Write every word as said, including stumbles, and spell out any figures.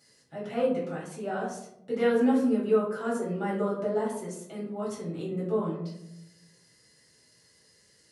I paid the price, he asked, but there was nothing of your cousin, my Lord Bellasis, and Wotton in the bond.